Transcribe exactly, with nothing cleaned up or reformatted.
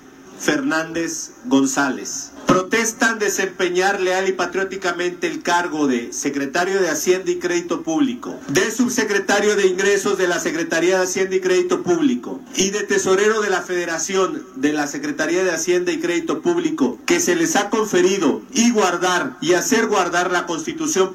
Fernández González. Protestan desempeñar leal y patrióticamente el cargo de secretario de Hacienda y Crédito Público, de subsecretario de Ingresos de la Secretaría de Hacienda y Crédito Público y de tesorero de la Federación de la Secretaría de Hacienda y Crédito Público, que se les ha conferido y guardar y hacer guardar la Constitución